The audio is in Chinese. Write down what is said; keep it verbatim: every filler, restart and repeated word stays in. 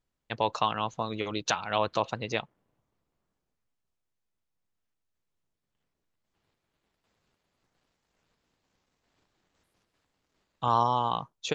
面包糠，然后放油里炸，然后倒番茄酱。啊，确